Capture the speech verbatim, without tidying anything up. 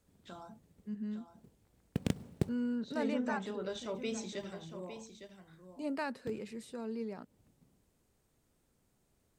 嗯哼，嗯，那练大腿，我的手臂其实很弱，练大腿也是需要力量。